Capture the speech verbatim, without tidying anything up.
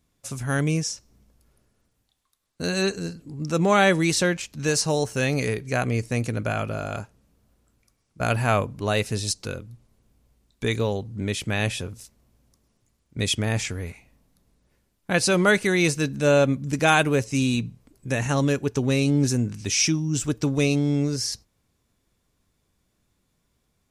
of Hermes. Uh, the more I researched this whole thing, it got me thinking about uh, about how life is just a big old mishmash of mishmashery. All right, so Mercury is the, the the god with the the helmet with the wings and the shoes with the wings.